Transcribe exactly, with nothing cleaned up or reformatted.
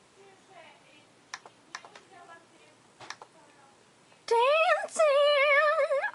Dancing